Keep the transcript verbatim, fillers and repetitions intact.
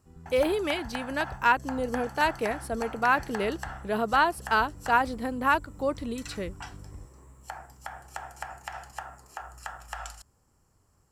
एहिमे जीवनक आत्मनिर्भरताकेँ समेटबाक लेल रहबास आ काज धंधाक कोठली छै।